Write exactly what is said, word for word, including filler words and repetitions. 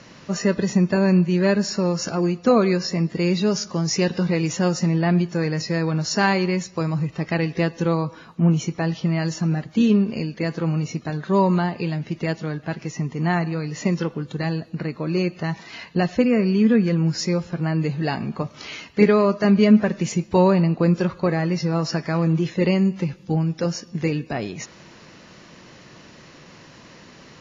Se ha presentado en diversos auditorios, entre ellos conciertos realizados en el ámbito de la Ciudad de Buenos Aires. Podemos destacar el Teatro Municipal General San Martín, el Teatro Municipal Roma, el Anfiteatro del Parque Centenario, el Centro Cultural Recoleta, la Feria del Libro y el Museo Fernández Blanco. Pero también participó en encuentros corales llevados a cabo en diferentes puntos del país.